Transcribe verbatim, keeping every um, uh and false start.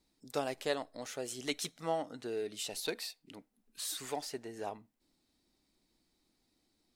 dans laquelle on choisit l'équipement de Lisha Sucks. Donc souvent c'est des armes